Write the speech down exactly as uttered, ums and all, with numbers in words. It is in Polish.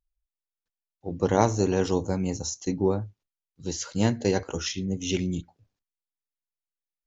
"Obrazy leżą we mnie zastygłe, wyschnięte jak rośliny w zielniku."